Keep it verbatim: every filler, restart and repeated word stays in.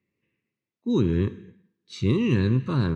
故云：秦人半